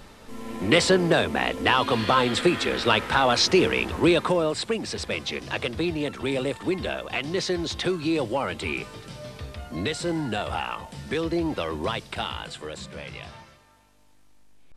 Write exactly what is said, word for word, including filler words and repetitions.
Nissan Nomad now combines features like power steering, rear coil spring suspension, a convenient rear lift window, and Nissan's two-year warranty. Nissan know-how, building the right cars for Australia.